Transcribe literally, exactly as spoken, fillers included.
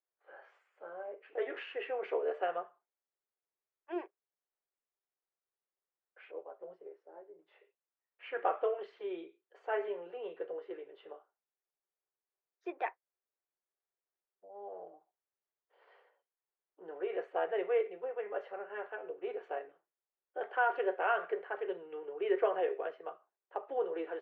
塞，那用是是用手在塞吗？嗯，手把东西给塞进去，是把东西塞进另一个东西里面去吗？是的。哦，努力的塞，那你为你为为什么要强调他要他要努力的塞呢？那他这个答案跟他这个努努力的状态有关系吗？他不努力他就